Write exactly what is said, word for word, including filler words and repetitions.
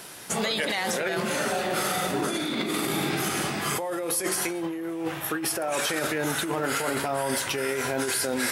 And then you okay. can answer Ready? them. Fargo sixteen U freestyle champion, two hundred twenty pounds, Jay Henderson.